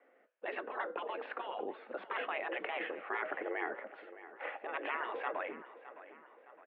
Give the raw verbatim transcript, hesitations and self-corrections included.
They supported public schools, especially education for African Americans. In the General Assembly,